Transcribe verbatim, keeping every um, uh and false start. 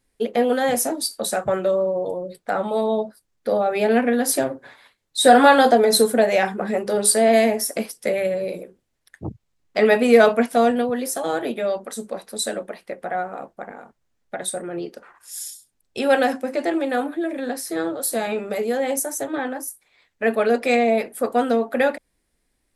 En una de esas, o sea, cuando estábamos todavía en la relación, su hermano también sufre de asma, entonces, este, él me pidió prestado el nebulizador y yo, por supuesto, se lo presté para, para, para su hermanito. Y bueno, después que terminamos la relación, o sea, en medio de esas semanas, recuerdo que fue cuando creo